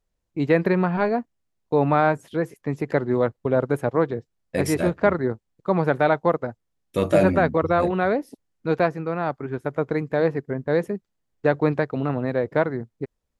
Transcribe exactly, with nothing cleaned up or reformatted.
Y ya entre más hagas, como más resistencia cardiovascular desarrollas. Así eso es Exacto, cardio, es como saltar la cuerda. Tú saltas la totalmente. cuerda una vez, no estás haciendo nada, pero si saltas treinta veces, cuarenta veces, ya cuenta como una manera de cardio.